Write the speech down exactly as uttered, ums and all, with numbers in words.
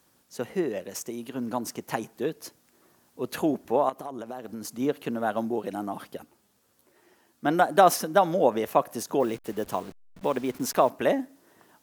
så høres det i grunn ganske teit ut å tro på at alle verdens dyr kunne være ombord i denne arken. Men da, da, da må vi faktisk gå litt i detalj, både vitenskapelig